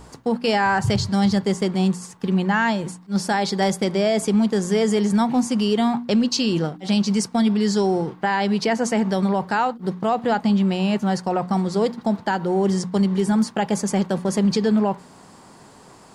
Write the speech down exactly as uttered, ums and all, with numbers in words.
porque há certidões de antecedentes criminais no site da S T D S e muitas vezes eles não conseguiram emiti-la. A gente disponibilizou para emitir essa certidão no local do próprio atendimento, nós colocamos oito computadores, disponibilizamos para que essa certidão fosse emitida no local